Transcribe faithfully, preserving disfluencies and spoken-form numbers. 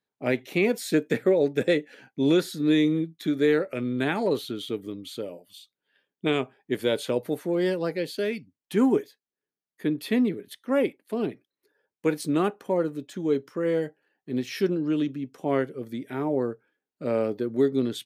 I can't sit there all day listening to their analysis of themselves. Now, if that's helpful for you, like I say, do it. Continue it. It's great, fine. But it's not part of the two-way prayer, and it shouldn't really be part of the hour uh, that we're going to